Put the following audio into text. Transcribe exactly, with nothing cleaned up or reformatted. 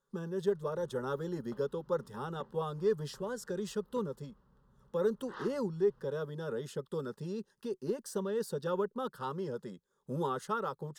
Manager દ્વારા જણાવેલી વિગતો પર ધ્યાન આપવા અંગે વિશ્વાસ કરી શકતો નથી, પરંતુ એ ઉલ્લેખ કર્યા વિના રહી શકતો નથી કે એક સમયે સજાવટમાં ખામી હતી. હું આશા રાખું છું